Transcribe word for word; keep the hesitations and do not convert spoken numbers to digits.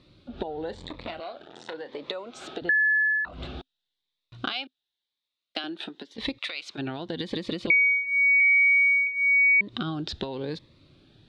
bolus to kettle so that they don't spit it out. I'm gun from Pacific Trace Mineral that is, it is, it is a one ounce bolus